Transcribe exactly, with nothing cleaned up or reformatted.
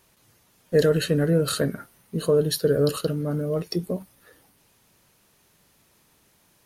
Era originario de Jena, hijo del historiador germano-báltico.